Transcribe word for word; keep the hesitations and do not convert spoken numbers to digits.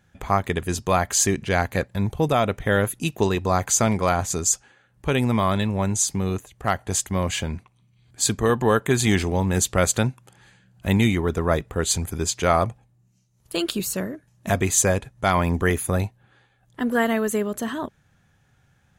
pocket of his black suit jacket and pulled out a pair of equally black sunglasses, putting them on in one smooth, practiced motion. "Superb work as usual, Miss Preston. I knew you were the right person for this job." "Thank you, sir," Abby said, bowing briefly. "I'm glad I was able to help."